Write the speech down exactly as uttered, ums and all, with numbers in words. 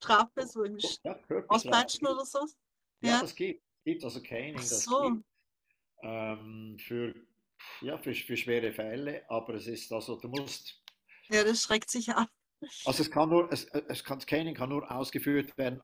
Strafe, so irgendwie ja, auspeitschen oder so? Ja, ja, das gibt es, also Caning, das so. gibt ähm, für, ja, für, für schwere Fälle, aber es ist also, du musst... Ja, das schreckt sich ab. Also es kann nur, es, es kann, Caning kann nur ausgeführt werden